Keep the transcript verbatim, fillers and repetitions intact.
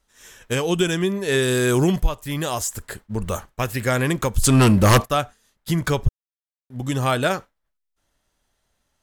E, o dönemin e, Rum patriğini astık burada. Patrikhanenin kapısının önünde. Hatta kin kapı bugün hala